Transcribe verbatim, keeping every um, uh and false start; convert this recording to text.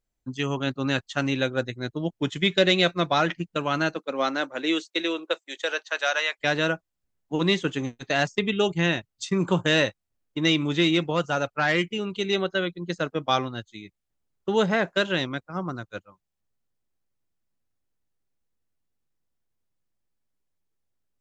जी हो गए तो उन्हें अच्छा नहीं लग रहा देखने, तो वो कुछ भी करेंगे, अपना बाल ठीक करवाना है तो करवाना है, भले ही उसके लिए उनका फ्यूचर अच्छा जा रहा है या क्या जा रहा, वो नहीं सोचेंगे। तो ऐसे भी लोग हैं जिनको है कि नहीं मुझे ये बहुत ज्यादा प्रायोरिटी उनके लिए, मतलब है कि उनके सर पे बाल होना चाहिए, तो वो है, कर रहे हैं, मैं कहाँ मना कर रहा हूँ।